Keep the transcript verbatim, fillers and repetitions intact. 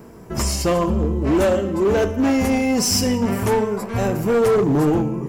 So let, let me sing forevermore.